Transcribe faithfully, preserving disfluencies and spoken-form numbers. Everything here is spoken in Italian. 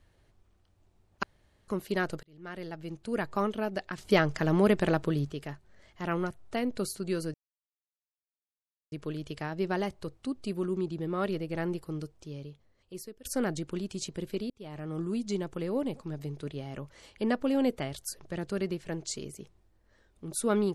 Confinato per il mare e l'avventura, Conrad affianca l'amore per la politica. Era un attento studioso di politica, aveva letto tutti i volumi di memorie dei grandi condottieri. I suoi personaggi politici preferiti erano Luigi Napoleone come avventuriero e Napoleone terzo, imperatore dei francesi. Un suo amico,